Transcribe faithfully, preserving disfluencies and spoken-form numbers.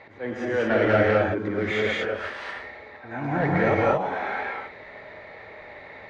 Things here, and then I gotta go to the dealership. And then where to go?